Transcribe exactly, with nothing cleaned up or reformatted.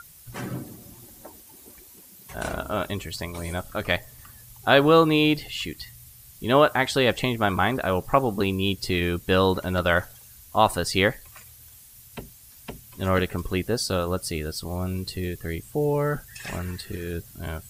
Uh, oh, interestingly enough. Okay. I will need... Shoot. You know what? Actually, I've changed my mind. I will probably need to build another office here in order to complete this. So let's see. That's one, two, three, four. One, two, uh,